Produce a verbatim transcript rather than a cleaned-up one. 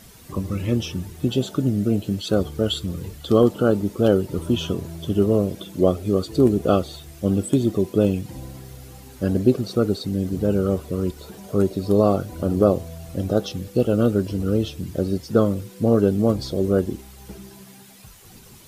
comprehension, he just couldn't bring himself personally to outright declare it official to the world while he was still with us on the physical plane. And the Beatles' legacy may be better off for it, for it is alive and well, and touching yet another generation as it's done more than once already.